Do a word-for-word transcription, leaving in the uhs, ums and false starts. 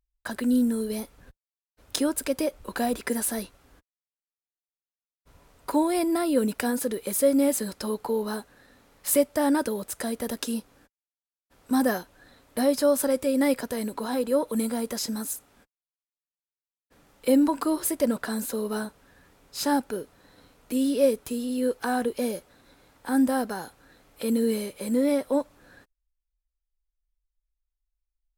確認の上、気をつけてお帰りください。講演内容に関する エスエヌエス の投稿は、セッターなどをお使いいただき、まだ来場されていない方へのご配慮をお願いいたします。演目を伏せての感想は、シャープ ディーエーティーユーアールエー アンダーバー エヌエーエヌエー を